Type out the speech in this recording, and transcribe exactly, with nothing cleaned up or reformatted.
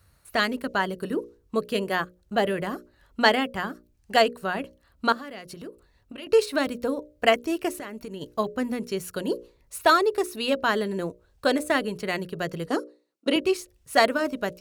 స్థానిక పాలకులు, ముఖ్యంగా బరోడా, మరాఠా, గైక్వాడ్ మహారాజులు బ్రిటిష్ వారితో ప్రత్యేక శాంతిని ఒప్పందం చేసుకొని స్థానిక స్వీయ పాలనను కొనసాగించడానికి బదులుగా బ్రిటిష్ సర్వాధిపత్యం